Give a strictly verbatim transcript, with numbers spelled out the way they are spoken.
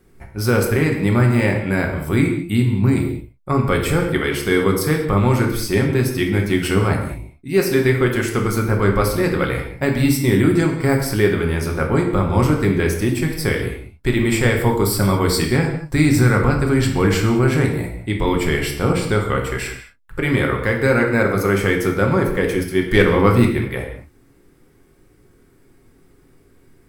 Заостряет внимание на «вы» и «мы». Он подчеркивает, что его цель поможет всем достигнуть их желаний. Если ты хочешь, чтобы за тобой последовали, объясни людям, как следование за тобой поможет им достичь их целей. Перемещая фокус самого себя, ты зарабатываешь больше уважения и получаешь то, что хочешь. К примеру, когда Рагнар возвращается домой в качестве первого викинга,